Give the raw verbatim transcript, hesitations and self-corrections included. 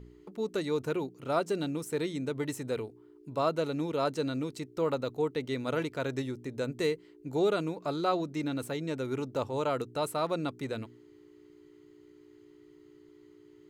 ರಜಪೂತ ಯೋಧರು ರಾಜನನ್ನು ಸೆರೆಯಿಂದ ಬಿಡಿಸಿದರು. ಬಾದಲನು ರಾಜನನ್ನು ಚಿತ್ತೋಡದ ಕೋಟೆಗೆ ಮರಳಿ ಕರೆದೊಯ್ಯುತ್ತಿದ್ದಂತೆ ಗೋರನು ಅಲ್ಲಾವುದ್ದೀನನ ಸೈನ್ಯದ ವಿರುದ್ಧ ಹೋರಾಡುತ್ತಾ ಸಾವನ್ನಪ್ಪಿದನು.